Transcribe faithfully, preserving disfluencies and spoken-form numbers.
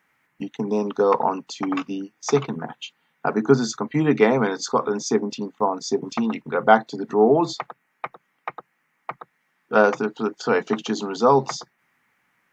you can then go on to the second match. Now, because it's a computer game and it's Scotland seventeen, France seventeen, you can go back to the draws, uh, the, sorry, fixtures and results,